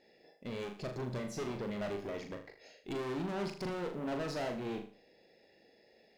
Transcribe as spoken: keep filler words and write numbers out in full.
eh, che appunto è inserito nei vari flashback. E inoltre una cosa che